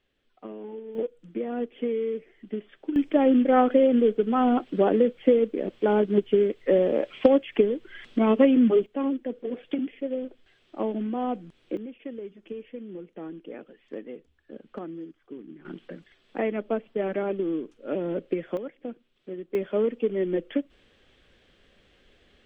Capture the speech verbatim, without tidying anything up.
او بیا چې د سکول ټایم راغی نو زما والد چې بیا پلان چې فوج کې هغه ملتان ته پوسټینګ شو او ما انیشل ایجوکیشن ملتان کې اغوسته ده کانوینټ سکول نه هلته اینا پس بیا رالو پیښور ته د پیښور کې مې میټریک